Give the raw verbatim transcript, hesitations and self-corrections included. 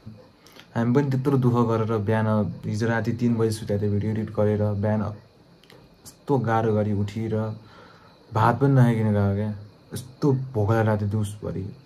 हामी पनि त्यत्रो दुःख गरेर बिहान हिजो राति तीन बजे सुते त्यो भिडियो एडिट गरेर बिहान यस्तो गाह्रो गरी उठेर भात पनि नखाइकन गएको क्या। यस्तो भोक लागेको थियो दिउँसभरि।